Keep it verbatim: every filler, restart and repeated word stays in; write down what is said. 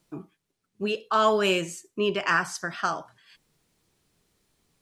We always need to ask for help.